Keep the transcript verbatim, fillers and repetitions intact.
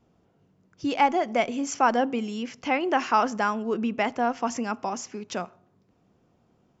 he added that his father believed tearing the house down would be better for Singapore's future